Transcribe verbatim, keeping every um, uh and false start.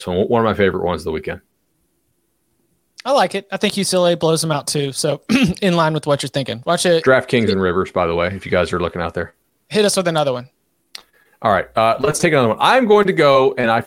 So one of my favorite ones of the weekend. I like it. I think U C L A blows them out too. So in line with what you're thinking. Watch it. DraftKings and Rivers, by the way, if you guys are looking out there. Hit us with another one. All right. Uh, let's take another one. I'm going to go, and I